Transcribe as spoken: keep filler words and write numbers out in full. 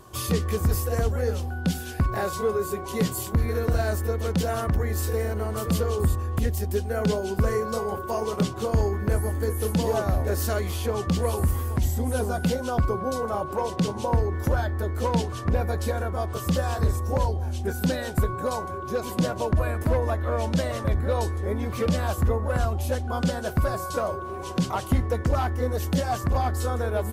Shit, cause it's that real, as real as it gets. We the last of a dime breed, stand on our toes. Get your dinero, lay low and follow the code. Never fit the mold, that's how you show growth. Soon as I came out the wound, I broke the mold, cracked the code. Never cared about the status quo. This man's a go, just never went pro like Earl Manigault. And you can ask around, check my manifesto. I keep the Glock in the stash box under the